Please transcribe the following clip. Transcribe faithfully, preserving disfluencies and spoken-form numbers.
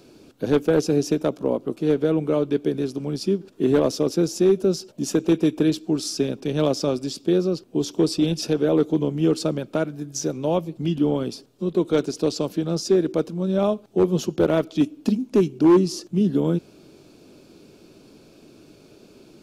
Refere-se à receita própria, o que revela um grau de dependência do município em relação às receitas de setenta e três por cento. Em relação às despesas, os quocientes revelam economia orçamentária de dezenove milhões. No tocante à situação financeira e patrimonial, houve um superávit de trinta e dois milhões.